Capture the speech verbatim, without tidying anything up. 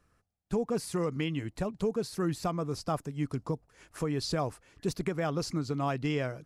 Talk us through a menu. Tell, talk us through some of the stuff that you could cook for yourself, just to give our listeners an idea.